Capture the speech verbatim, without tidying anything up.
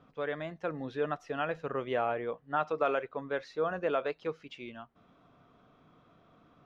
attuariamente al Museo Nazionale Ferroviario, nato dalla riconversione della vecchia officina.